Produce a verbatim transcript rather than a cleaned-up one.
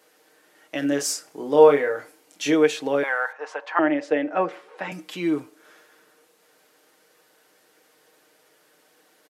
And this lawyer, Jewish lawyer, this attorney is saying, oh, thank you.